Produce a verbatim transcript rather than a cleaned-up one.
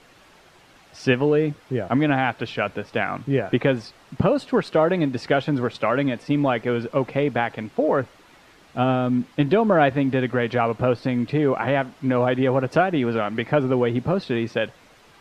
civilly, yeah. I'm going to have to shut this down. Yeah. Because posts were starting and discussions were starting. It seemed like it was okay back and forth. Um, and Domer, I think, did a great job of posting, too. I have no idea what side he was on because of the way he posted. He said,